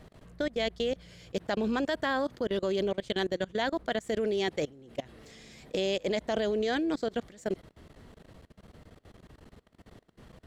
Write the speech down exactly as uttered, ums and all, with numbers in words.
ya que estamos mandatados por el Gobierno Regional de Los Lagos para hacer unidad técnica. Eh, en esta reunión nosotros presentamos